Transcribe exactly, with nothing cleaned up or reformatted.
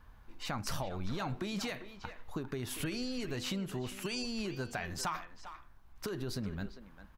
像草一样卑贱，会被随意的清除、随意的斩杀。这就是你们